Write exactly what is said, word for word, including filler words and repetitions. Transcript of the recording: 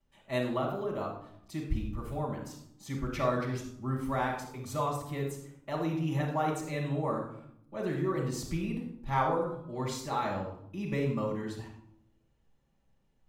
and level it up to peak performance. Superchargers, roof racks, exhaust kits, L E D headlights, and more. Whether you're into speed, power, or style, eBay Motors